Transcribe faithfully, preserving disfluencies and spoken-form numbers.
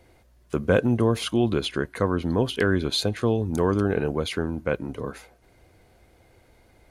The Bettendorf School District covers most areas of central, northern, and western Bettendorf.